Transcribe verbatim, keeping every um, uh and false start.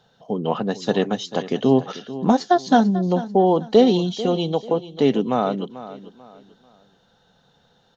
方のお話されましたけど、マサさんの方で印象に残っている、まあ、あの、